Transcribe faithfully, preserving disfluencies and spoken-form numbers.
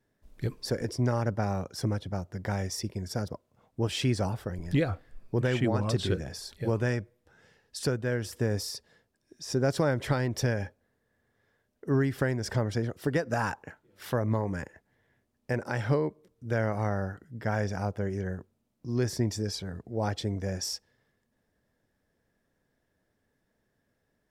Yep. So it's not about so much about the guy seeking the signs, but well, she's offering it. Yeah. Will they she want to do it. this? Yep. Will they? So there's this. So that's why I'm trying to reframe this conversation. Forget that for a moment. And I hope there are guys out there either listening to this or watching this